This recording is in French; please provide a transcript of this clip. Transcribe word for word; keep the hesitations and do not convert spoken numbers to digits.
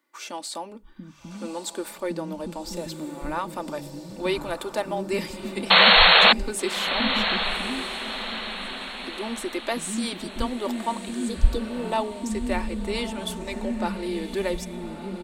couché ensemble. Mm-hmm. Je me demande ce que Freud en aurait pensé à ce moment-là. Enfin bref, vous voyez qu'on a totalement dérivé de nos échanges. Et donc c'était pas si évident de reprendre exactement là où on s'était arrêté. Je me souvenais qu'on parlait de la